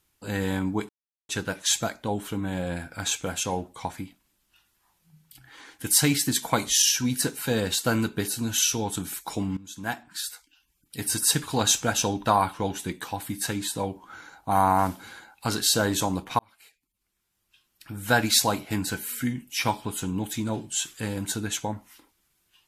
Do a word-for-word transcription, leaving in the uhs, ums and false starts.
um, which I'd expect though from a espresso coffee. The taste is quite sweet at first, then the bitterness sort of comes next. It's a typical espresso dark roasted coffee taste though, and as it says on the pack, very slight hint of fruit, chocolate and nutty notes um, to this one.